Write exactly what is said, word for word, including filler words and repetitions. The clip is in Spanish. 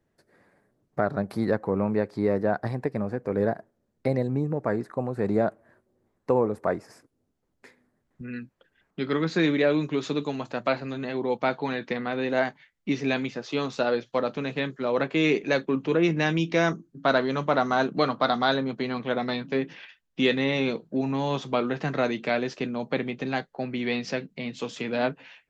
Barranquilla, Colombia, aquí y allá. Hay gente que no se tolera en el mismo país como sería todos los países. Mm. Yo creo que se debería algo incluso de cómo está pasando en Europa con el tema de la islamización, ¿sabes? Por darte un ejemplo, ahora que la cultura islámica, para bien o para mal, bueno, para mal en mi opinión, claramente, tiene unos valores tan radicales que no permiten la convivencia en sociedad.